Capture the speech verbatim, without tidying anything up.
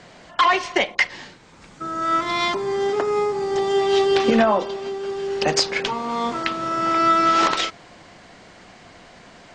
I think. You know, that's true.